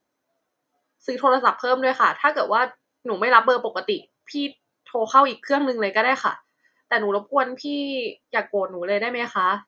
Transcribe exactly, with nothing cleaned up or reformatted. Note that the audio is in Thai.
ซื้อโทรศัพท์เพิ่มด้วยค่ะถ้าเกิดว่าหนูไม่รับเบอร์ปกติพี่โทรเข้าอีกเครื่องนึงเลยก็ได้ค่ะแต่หนูรบกวนพี่อย่าโกรธหนูเลยได้ไหมคะ